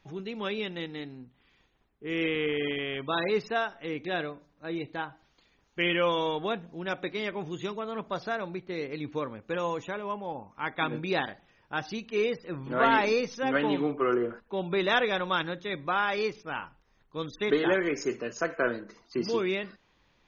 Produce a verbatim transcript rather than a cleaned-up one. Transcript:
Fundimos ahí en, en, en eh, Baeza, eh, claro, ahí está. Pero bueno, una pequeña confusión cuando nos pasaron, viste, el informe. Pero ya lo vamos a cambiar. Así que es no Baeza hay, no hay con, ningún problema. Con B larga nomás, ¿no? Che, Baeza, con Z. B larga y Z, exactamente. Sí, Muy sí. bien.